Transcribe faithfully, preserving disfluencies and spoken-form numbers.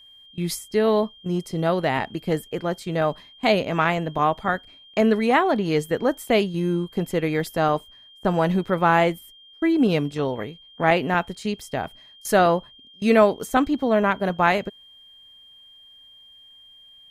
you still need to know that because it lets you know, hey, am I in the ballpark? And the reality is that let's say you consider yourself someone who provides premium jewelry, right? Not the cheap stuff. So, you know, some people are not going to buy it